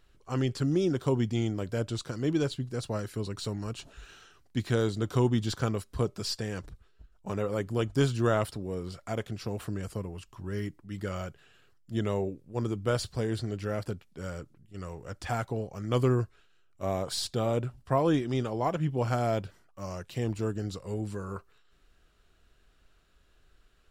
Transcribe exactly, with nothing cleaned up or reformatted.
I mean, to me, Nakobe Dean, like that just kind of, maybe that's that's why it feels like so much, because Nakobe just kind of put the stamp on it. Like like this draft was out of control for me. I thought it was great. We got, you know, one of the best players in the draft at, uh, you know, at tackle, another uh, stud. Probably, I mean, a lot of people had uh, Cam Jurgens over